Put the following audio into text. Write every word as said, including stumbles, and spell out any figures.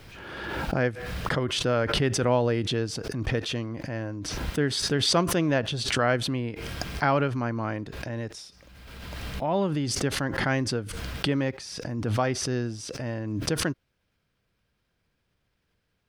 I've coached uh, kids at all ages in pitching, and there's there's something that just drives me out of my mind, and it's all of these different kinds of gimmicks and devices and different